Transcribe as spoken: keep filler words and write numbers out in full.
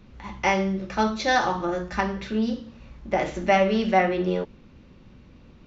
and culture of a country that's very very new